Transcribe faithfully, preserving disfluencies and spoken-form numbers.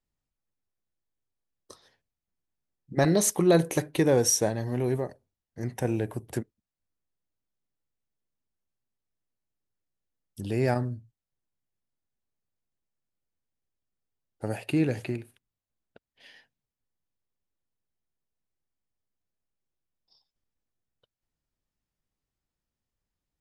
ما الناس كلها قالت لك كده، بس هنعمله ايه بقى؟ انت اللي كنت. ليه يا عم؟ طب احكي لي احكي لي.